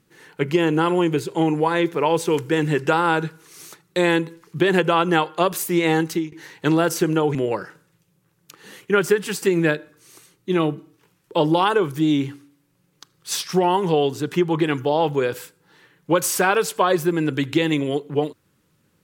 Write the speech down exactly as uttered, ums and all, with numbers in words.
Again, not only of his own wife, but also of Ben-Hadad. And Ben-Hadad now ups the ante and lets him know more. You know, it's interesting that, you know, a lot of the strongholds that people get involved with, what satisfies them in the beginning won't, won't